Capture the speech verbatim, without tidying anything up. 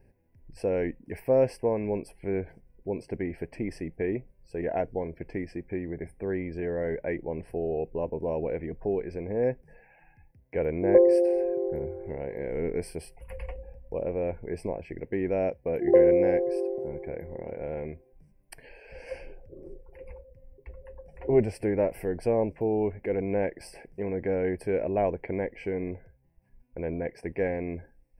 So your first one wants for wants to be for T C P, so you add one for T C P with a three zero eight one four blah blah blah, whatever your port is in here. Go to next. Uh, right, yeah, it's just whatever. It's not actually going to be that, but you go to next. Okay, right. Um, we'll just do that for example. Go to next. You want to go to allow the connection, and then next again.